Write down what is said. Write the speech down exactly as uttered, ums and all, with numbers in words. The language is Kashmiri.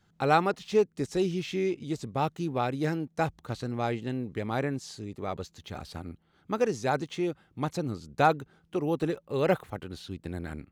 علاماتہٕ چھےٚ تِژھے ہِشہِ یِژھ باقٕے واریاہَن تپھ كھسن واجنین بیمارِین سۭتۍ وابسطہٕ چھِ آسان، مگر زیادٕ چھِ مژھن ہٕنٛز دگ تہٕ روتلہِ عٲرق پھٹنہٕ سۭتۍ ننان۔